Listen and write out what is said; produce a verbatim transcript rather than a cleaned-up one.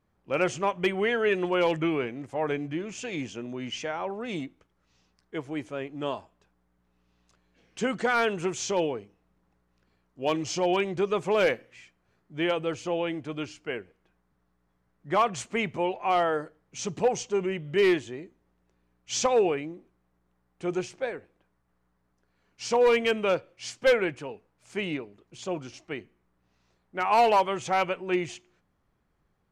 Let us not be weary in well-doing, for in due season we shall reap if we faint not. Two kinds of sowing. One sowing to the flesh, the other sowing to the Spirit. God's people are supposed to be busy sowing to the Spirit. Sowing in the spiritual field, so to speak. Now, all of us have at least